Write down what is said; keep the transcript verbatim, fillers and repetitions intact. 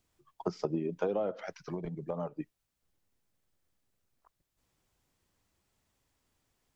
القصه دي. انت ايه رايك في حته الويدنج بلانر دي؟